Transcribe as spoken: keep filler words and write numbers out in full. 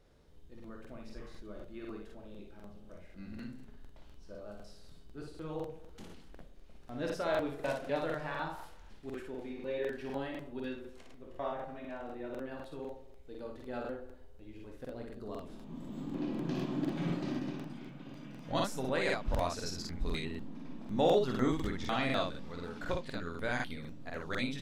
anywhere twenty-six to ideally twenty-eight pounds of pressure. Mm-hmm. So that's this build. On this side, we've got the other half, which will be later joined with the product coming out of the other nail tool. They go together. They usually fit like a glove. Once the layout process is completed, molds are moved to a giant oven where they're cooked under a vacuum at a range